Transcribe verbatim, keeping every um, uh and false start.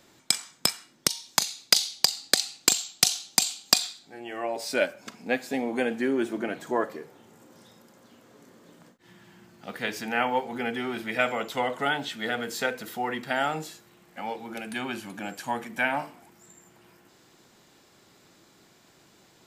Then you're all set. Next thing we're going to do is we're going to torque it. Okay, so now what we're going to do is we have our torque wrench. We have it set to forty pounds. And what we're going to do is we're going to torque it down.